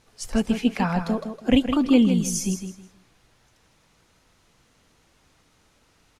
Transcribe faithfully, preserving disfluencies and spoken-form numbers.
stratificato, ricco di ellissi.